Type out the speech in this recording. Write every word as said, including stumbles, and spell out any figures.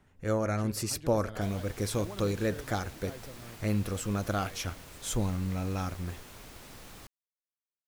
E ora non si sporcano perché sotto il red carpet entro su una traccia, suonano l'allarme.